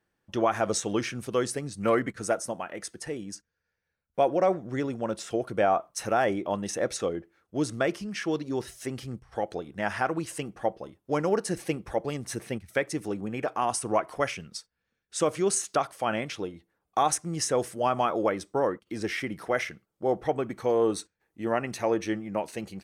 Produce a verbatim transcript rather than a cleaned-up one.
Do I have a solution for those things? No, because that's not my expertise. But what I really want to talk about today on this episode was making sure that you're thinking properly. Now, how do we think properly? Well, in order to think properly and to think effectively, we need to ask the right questions. So if you're stuck financially, asking yourself, why am I always broke, is a shitty question. Well, probably because you're unintelligent, you're not thinking